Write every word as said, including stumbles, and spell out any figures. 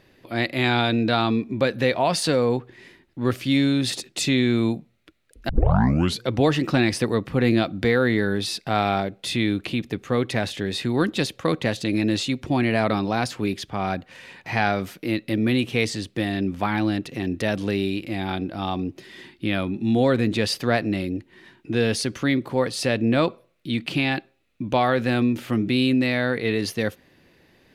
And um, but they also refused to abortion clinics that were putting up barriers uh, to keep the protesters, who weren't just protesting, and as you pointed out on last week's pod, have in, in many cases been violent and deadly and um, you know, more than just threatening. The Supreme Court said, nope, you can't bar them from being there. It is their